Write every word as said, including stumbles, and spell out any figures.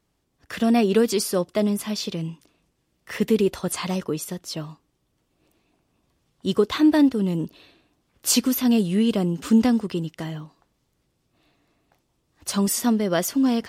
그러나 이뤄질 수 없다는 사실은 그들이 더 잘 알고 있었죠. 이곳 한반도는 지구상의 유일한 분단국이니까요. 정수 선배와 송하의